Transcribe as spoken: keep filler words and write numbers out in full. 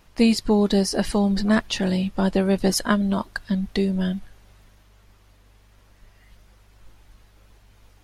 These borders are formed naturally by the rivers Amnok and Duman.